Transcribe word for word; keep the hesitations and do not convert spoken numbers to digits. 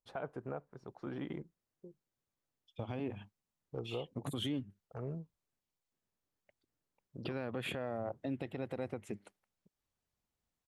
مش عارف تتنفس اكسجين. صحيح. بالظبط. اكسجين. مم. كده يا باشا، انت كده تلاتة ستة.